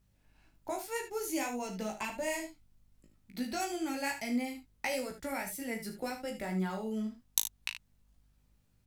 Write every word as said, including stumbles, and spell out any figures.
Kofi Buzia wɔ dɔ abe dudɔnunɔla ene eye wòtrɔ asi le dukɔa ƒe ganyawo ŋu.